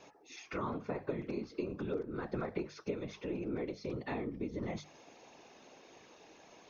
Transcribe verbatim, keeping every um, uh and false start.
Strong faculties include mathematics, chemistry, medicine, and business.